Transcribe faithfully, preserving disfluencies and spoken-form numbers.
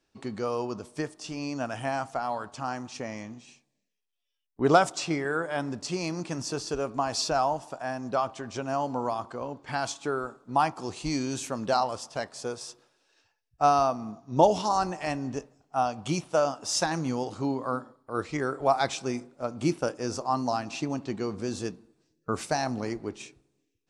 ago with a fifteen and a half hour time change. We left here, and the team consisted of myself and Doctor Janelle Morocco, Pastor Michael Hughes from Dallas, Texas, um, Mohan and uh, Geetha Samuel, who are, are here. Well, actually, uh, Geetha is online. She went to go visit her family, which